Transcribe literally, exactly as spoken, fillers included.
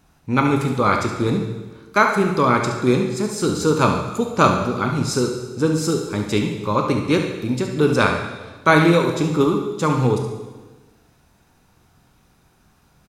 năm mươi phiên tòa trực tuyến. Các phiên tòa trực tuyến xét xử sơ thẩm, phúc thẩm vụ án hình sự, dân sự, hành chính có tình tiết tính chất đơn giản, tài liệu chứng cứ trong hồ